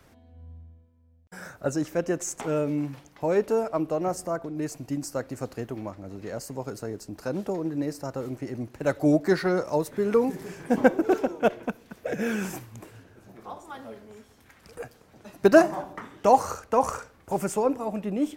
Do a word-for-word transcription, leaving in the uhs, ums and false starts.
Also ich werde jetzt ähm, heute am Donnerstag und nächsten Dienstag die Vertretung machen. Also die erste Woche ist er jetzt in Trento und die nächste hat er irgendwie eben pädagogische Ausbildung. Braucht man hier nicht. Bitte? Doch, doch. Professoren brauchen die nicht.